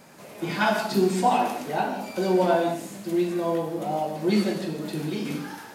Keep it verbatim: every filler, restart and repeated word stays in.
We have to fight, yeah? Otherwise, there is no uh, reason to, to leave.